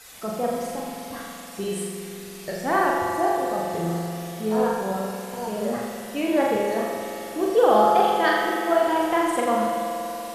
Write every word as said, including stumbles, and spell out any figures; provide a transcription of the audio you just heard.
Kokemusta? Siis sä, sä oot oppinut kilpua. Kyllä, kyllä, kyllä. Mut joo, ehkä voidaan tässä kohtaa